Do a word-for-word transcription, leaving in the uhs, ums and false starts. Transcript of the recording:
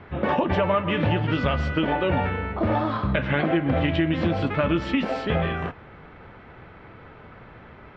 Kocaman bir yıldız astırdım. Allah. Efendim, gecemizin starı sizsiniz.